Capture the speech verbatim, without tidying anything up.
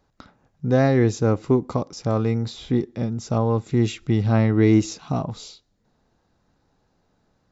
There IS A Food Court Selling Sweet and Sour Fish behind Rey's House